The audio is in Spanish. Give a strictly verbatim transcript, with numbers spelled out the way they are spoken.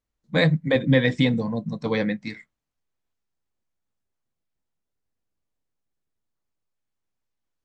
Eh, me, me defiendo, no, no te voy a mentir.